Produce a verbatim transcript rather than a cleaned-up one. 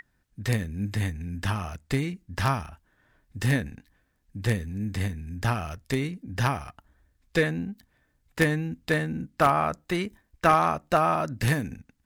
धिन धिन धा ते धा, धिन धिन धिन धा ते धा, तिन तिन तिन ता ते ता ता धिन।